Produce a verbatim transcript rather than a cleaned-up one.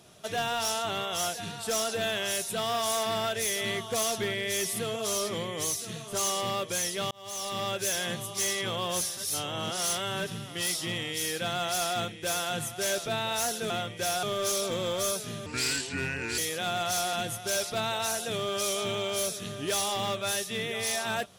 شده تاریک و بیسو تا به یادت میافتد میگیرم دست به بلوم میگیرم دست به بلو یا وجیعت